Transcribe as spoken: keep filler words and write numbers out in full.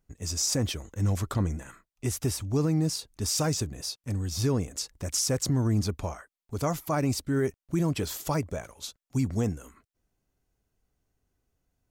is essential in overcoming them. It's this willingness, decisiveness, and resilience that sets Marines apart. With our fighting spirit, we don't just fight battles, we win them.